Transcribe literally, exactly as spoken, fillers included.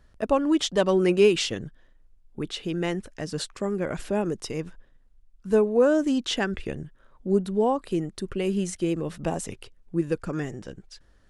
upon which double negation, which he meant as a stronger affirmative, the worthy champion would walk in to play his game of Bezique with the commandant.